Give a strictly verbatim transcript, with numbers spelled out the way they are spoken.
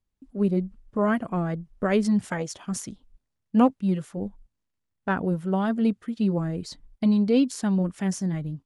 quick-witted, bright-eyed, brazen-faced hussy, not beautiful, but with lively, pretty ways, and indeed somewhat fascinating.